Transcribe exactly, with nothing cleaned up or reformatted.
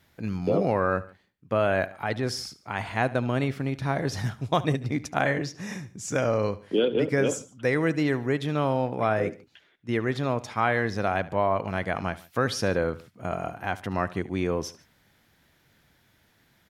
and more. Yep. But I just, I had the money for new tires and I wanted new tires. So, yeah, yeah, because yeah. they were the original, like the original tires that I bought when I got my first set of uh, aftermarket wheels.